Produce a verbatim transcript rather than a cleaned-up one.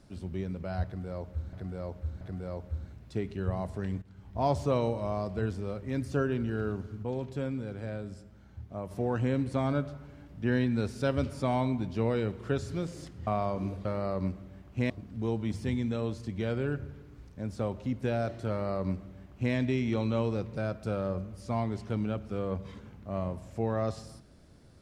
will be in the back, and they'll and they'll and they'll take your offering. Also, uh, there's an insert in your bulletin that has uh, four hymns on it. During the seventh song, "The Joy of Christmas," um, um, we'll be singing those together, and so keep that um, handy. You'll know that that uh, song is coming up the uh, for us